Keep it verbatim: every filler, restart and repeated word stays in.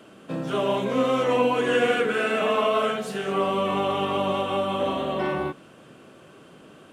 정으로 예배할지라.